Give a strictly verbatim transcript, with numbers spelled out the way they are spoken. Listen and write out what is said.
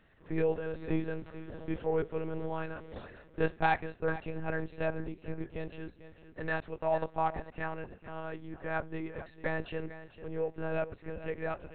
field in a season before we put them in the lineup. This pack is one thousand three hundred seventy cubic inches, and that's with all the pockets counted. Uh, you have the expansion. When you open that up, it's going to take it out to